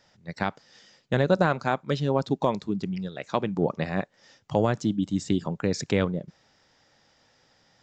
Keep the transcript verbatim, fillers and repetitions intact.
นะครับอย่างไรก็ตามครับไม่ใช่ว่าทุกกองทุนจะมีเงินไหลเข้าเป็นบวกนะฮะเพราะว่า จี บี ที ซี ของ Grayscale เนี่ย